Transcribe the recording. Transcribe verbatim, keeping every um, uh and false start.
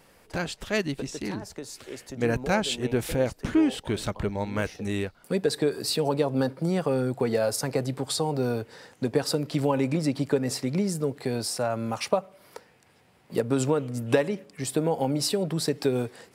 tâche très difficile. Mais la tâche est de faire plus que simplement maintenir. Oui, parce que si on regarde maintenir, euh, quoi, il y a cinq à dix pour cent de, de personnes qui vont à l'église et qui connaissent l'église, donc euh, ça ne marche pas. Il y a besoin d'aller justement en mission, d'où cette,